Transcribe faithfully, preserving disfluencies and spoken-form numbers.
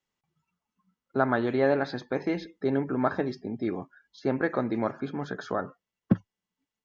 La mayoría de las especies tiene un plumaje distintivo, siempre con dimorfismo sexual.